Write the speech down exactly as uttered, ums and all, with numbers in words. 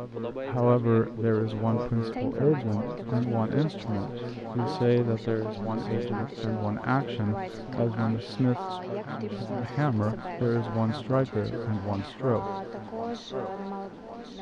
However, there is one principal agent and one instrument. We say that there is one agent and one action, as in the smith's hammer, there is one striker and one stroke.